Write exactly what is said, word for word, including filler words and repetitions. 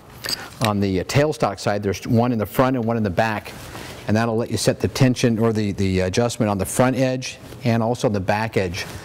On the uh, tailstock side, there's one in the front and one in the back, and that'll let you set the tension or the, the adjustment on the front edge and also on the back edge.